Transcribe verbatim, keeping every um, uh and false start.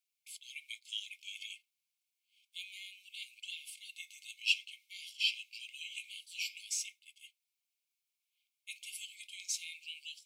رفتار بکارگیری. و معمولاً تو افرادی دیده میشه که بخش جلویی مغزشون آسیب دیده. اتفاقی که تو این سندروم رخ